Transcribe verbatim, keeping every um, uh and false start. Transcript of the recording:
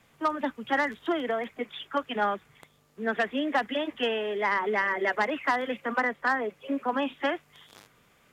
Vamos a escuchar al suegro de este chico que nos nos hacía hincapié en que la, la, la pareja de él está embarazada de cinco meses